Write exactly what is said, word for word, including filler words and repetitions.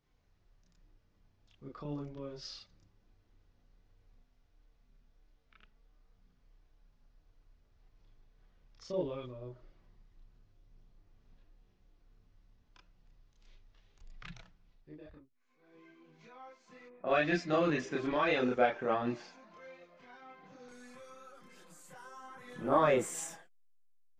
We're calling, boys. It's all over. Maybe I can... Oh, I just noticed there's Maya in the background. Nice.